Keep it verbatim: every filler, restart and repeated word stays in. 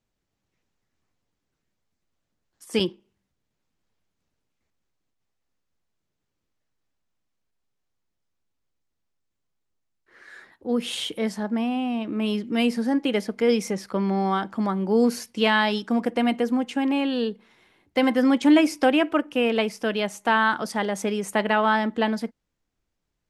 Sí, uy, esa me, me, hi- me hizo sentir eso que dices, como, a- como angustia y como que te metes mucho en el, te metes mucho en la historia porque la historia está, o sea, la serie está grabada en plano